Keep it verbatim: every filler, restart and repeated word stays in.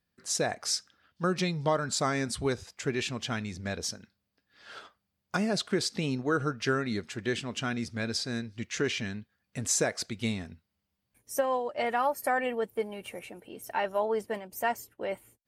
sex, merging modern science with traditional Chinese medicine. I asked Christine where her journey of traditional Chinese medicine, nutrition, and sex began. So it all started with the nutrition piece. I've always been obsessed with